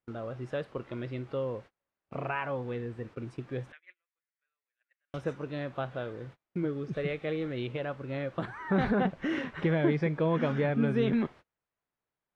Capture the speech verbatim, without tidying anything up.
andaba así, ¿sabes? Porque me siento raro, güey, desde el principio. Está bien loco ese pedo, güey. No sé por qué me pasa, güey. Me gustaría que alguien me dijera por qué me pasa. Que me avisen cómo cambiarlo. Sí,